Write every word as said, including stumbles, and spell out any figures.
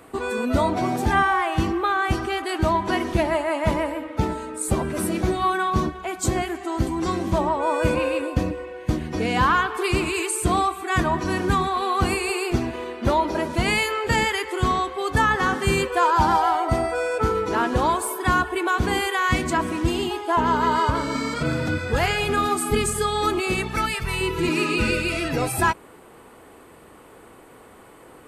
Tu non potrai mai chiederlo perché so che sei buono e certo tu non vuoi che altri soffrano per noi. Non pretendere troppo dalla vita, la nostra primavera è già finita. Quei nostri sogni proibiti, lo sai.